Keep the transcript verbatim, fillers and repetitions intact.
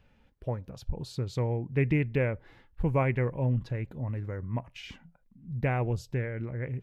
point, I suppose. So, so they did uh, provide their own take on it very much. That was their like